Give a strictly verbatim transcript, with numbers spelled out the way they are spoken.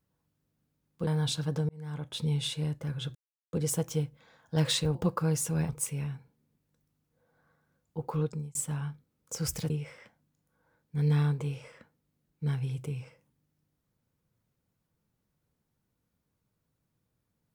Bude naše vedomie náročnejšie, takže bude sa ti ľahšie upokojiť svoje emócie. Ukludni sa, sústredí na nádych, na výdych.